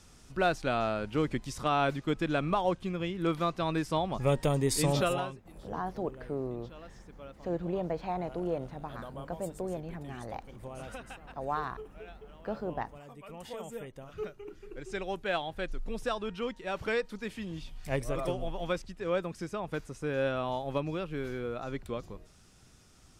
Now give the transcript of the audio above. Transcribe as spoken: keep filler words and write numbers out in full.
Place là, Joke qui sera du côté de la maroquinerie le vingt et un décembre. vingt et un décembre. Inch'Allah. ล่าสุดคือซื้อทุเรียนไปแช่ในตู้เย็นใช่ป่ะคะมันก็เป็นตู้เย็นที่ทำงานแหละแต่ว่าก็คือแบบ c'est le repère en fait, concert de Joke et après tout est fini. Exactement. On, on va se quitter, ouais donc c'est ça en fait, c'est, on va mourir je, avec toi quoi.